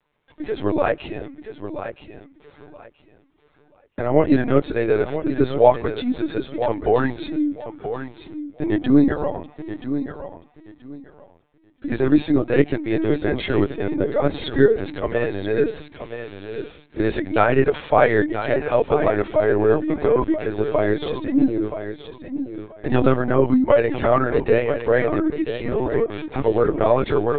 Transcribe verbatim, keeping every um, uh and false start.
because we're like Him, because we're like Him, because we're like Him. And I want you to know today that if, if this walk with Jesus has become boring to you, then you're doing it wrong. Then you're doing it wrong. Then you're doing it wrong. Because every single day can be a new adventure with Him. That God's Spirit has come in, and it is it has ignited a fire. You can't help but light a fire wherever you go, because the fire is just in you. And you'll never know who you might encounter in a day. I pray that they would be healed, or have a word of knowledge, or a word